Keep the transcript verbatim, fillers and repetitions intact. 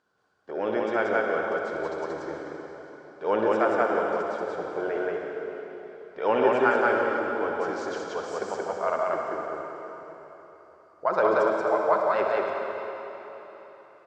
The only time I got to was to be. The only time I got to complain. The only time I got to is for sake of other people. What are you? What are you?